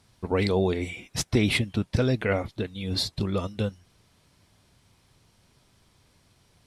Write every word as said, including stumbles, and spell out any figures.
railway station to telegraph the news to London.